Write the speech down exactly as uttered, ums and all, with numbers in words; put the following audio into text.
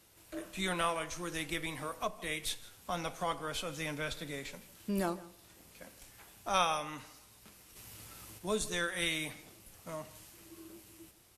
To your knowledge, were they giving her updates on the progress of the investigation? No. Okay. Um, was there a, well,